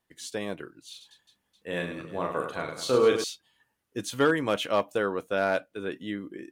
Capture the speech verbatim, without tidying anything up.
standards in one of our tenants. So it's it's very much up there with that, that you